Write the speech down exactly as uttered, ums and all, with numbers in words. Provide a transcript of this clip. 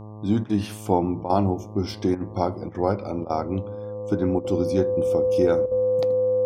Südlich vom Bahnhof bestehen Park-and-Ride-Anlagen für den motorisierten Verkehr.